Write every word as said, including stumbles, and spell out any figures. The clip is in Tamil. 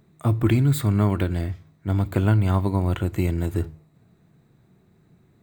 அப்படின்னு சொன்ன உடனே நமக்கெல்லாம் ஞாபகம் வர்றது என்னது?